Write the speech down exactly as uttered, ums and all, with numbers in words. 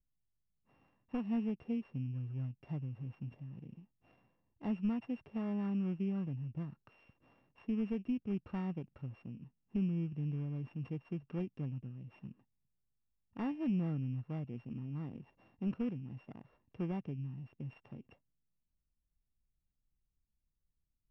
Her hesitation was what tethered her sincerity. As much as Caroline revealed in her books, she was a deeply private person who moved into relationships with great deliberation. I had known enough writers in my life, including myself, to recognize this trait.